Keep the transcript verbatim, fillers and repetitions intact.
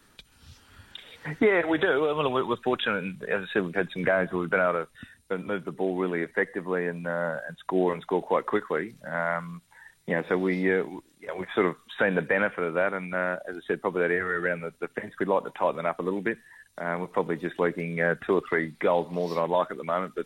Yeah, we do. Well, we're fortunate. As I said, we've had some games where we've been able to move the ball really effectively and uh, and score and score quite quickly. Um, you know, so we uh, you know, we've sort of seen the benefit of that. And uh, as I said, probably that area around the defence, we'd like to tighten it up a little bit. Uh, we're probably just leaking uh, two or three goals more than I'd like at the moment, but